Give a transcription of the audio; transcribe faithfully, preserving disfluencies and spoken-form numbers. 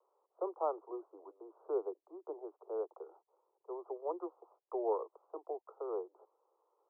Sometimes Lucy would be sure that deep in his character there was a wonderful store of simple courage